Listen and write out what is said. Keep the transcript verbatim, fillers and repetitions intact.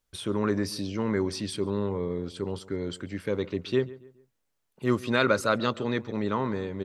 selon les décisions, mais aussi selon, heu, selon ce que ce que tu fais avec les pieds et au final, bah, ça a bien tourné pour Milan, mais mais